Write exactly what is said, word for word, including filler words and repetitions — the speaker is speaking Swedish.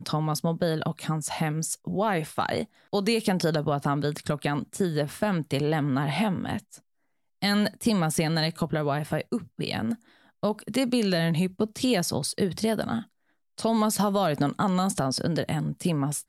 Thomas mobil och hans hems wifi. Och det kan tyda på att han vid klockan tio femtio lämnar hemmet. En timme senare kopplar wifi upp igen. Och det bildar en hypotes hos utredarna. Thomas har varit någon annanstans under en timmas